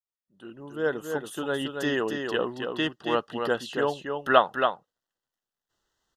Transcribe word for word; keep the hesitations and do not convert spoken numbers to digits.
De nouvelles fonctionnalités ont été ajoutées pour l'application Plan.